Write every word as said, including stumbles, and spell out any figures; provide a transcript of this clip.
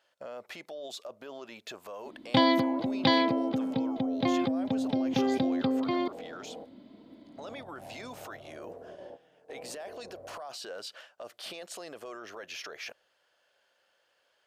uh, people's ability to vote and throwing people off the voter rolls. You know, I was an elections lawyer for a number of years. Let me review for you exactly the process of canceling a voter's registration.